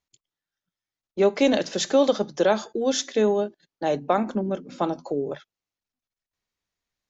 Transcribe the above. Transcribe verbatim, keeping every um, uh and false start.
Jo kinne it ferskuldige bedrach oerskriuwe nei it banknûmer fan it koar.